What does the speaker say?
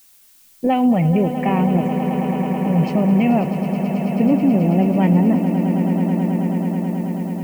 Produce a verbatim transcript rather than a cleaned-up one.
เราเหมือนอยู่กลางแบบฝูงชนที่แบบเป็นลูกหมูอะไรประมาณนั้นอ่ะ